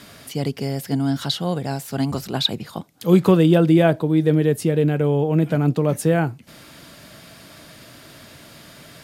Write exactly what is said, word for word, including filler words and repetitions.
ziarik ez genuen jaso, beraz oraingoz lasai dijo. Ohiko deialdia covid hemeretziaren aro honetan antolatzea?